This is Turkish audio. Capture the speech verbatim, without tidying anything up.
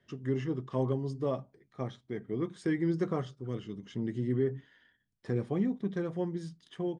Çok görüşüyorduk. Kavgamızı da karşılıklı yapıyorduk. Sevgimizi de karşılıklı paylaşıyorduk. Şimdiki gibi telefon yoktu. Telefon biz çok